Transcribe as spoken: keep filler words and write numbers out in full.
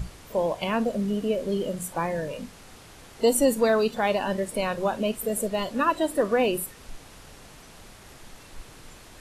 and immediately inspiring. This is where we try to understand what makes this event not just a race,